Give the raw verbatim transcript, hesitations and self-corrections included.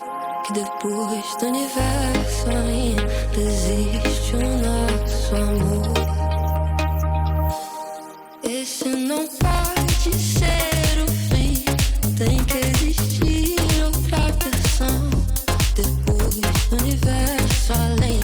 que depois do universo ainda existe o nosso amor. Esse não pode ser o fim, tem que existir outra versão depois do universo além